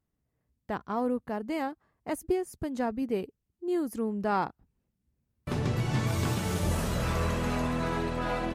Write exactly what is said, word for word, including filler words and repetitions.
ਤਾਂ ਆਓ ਰੁਕ ਕਰਦੇ ਹਾਂ ਐਸ ਬੀ ਐਸ ਪੰਜਾਬੀ ਦੇ ਨਿਊਜ਼ ਰੂਮ ਦਾ।